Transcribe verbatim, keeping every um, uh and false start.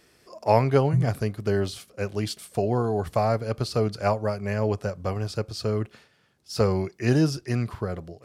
ongoing. I think there's at least four or five episodes out right now with that bonus episode. So it is incredible.